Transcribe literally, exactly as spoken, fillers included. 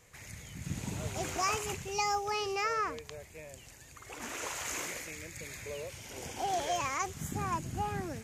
It doesn't blowing up. As I can. You've seen them things blow up. It's upside down.